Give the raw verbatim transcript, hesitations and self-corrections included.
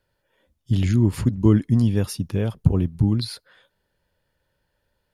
Il joue au football universitaire pour les Bulls.